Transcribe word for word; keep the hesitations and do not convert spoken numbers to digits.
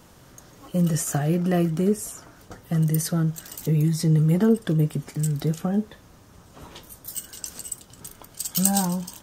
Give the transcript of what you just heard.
in the side like this, and this one we used in the middle to make it a little different. Now